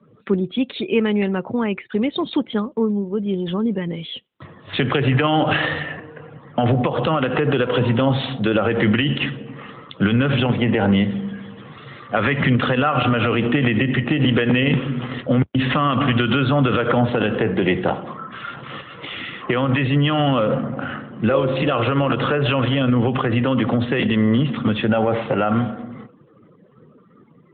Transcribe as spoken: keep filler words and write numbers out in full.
politique, Emmanuel Macron a exprimé son soutien au nouveau dirigeant libanais. Monsieur le Président, en vous portant à la tête de la présidence de la République le neuf janvier dernier, avec une très large majorité, les députés libanais ont mis fin à plus de deux ans de vacances à la tête de l'État. Et en désignant euh, là aussi largement le treize janvier un nouveau président du Conseil des ministres, M. Nawaf Salam,